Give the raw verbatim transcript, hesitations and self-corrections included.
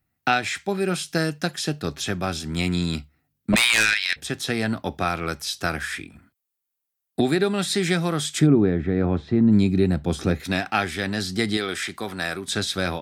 Až povyroste, tak se to třeba změní. Mia je přece jen o pár let starší. Uvědomil si, že ho rozčiluje, že jeho syn nikdy neposlechne a že nezdědil šikovné ruce svého